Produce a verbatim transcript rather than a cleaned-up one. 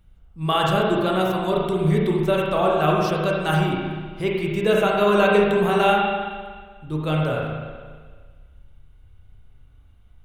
माझ्या दुकानासमोर तुम्ही तुमचा स्टॉल लावू शकत नाही हे कितीदा सांगावं लागेल तुम्हाला? दुकानदार